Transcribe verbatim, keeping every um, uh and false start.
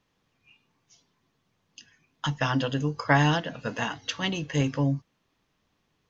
I found a little crowd of about twenty people.